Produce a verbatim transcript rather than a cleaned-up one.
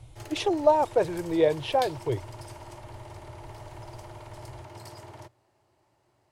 We shall laugh at it in the end, shan't we?